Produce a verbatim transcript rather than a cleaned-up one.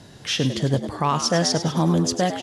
to the process of a home inspection.